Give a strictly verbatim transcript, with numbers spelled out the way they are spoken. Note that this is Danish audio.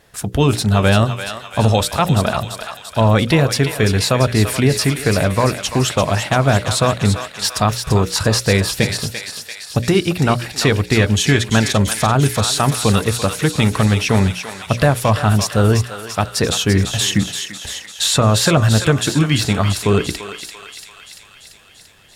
forbrydelsen har været, og hvor hård straffen har været. Og i det her tilfælde, så var det flere tilfælde af vold, trusler og hærværk, og så en straf på tres dages fængsel. Og det er ikke nok til at vurdere den syriske mand som farlig for samfundet efter flygtningekonventionen, og derfor har han stadig ret til at søge asyl. Så selvom han er dømt til udvisning og har fået et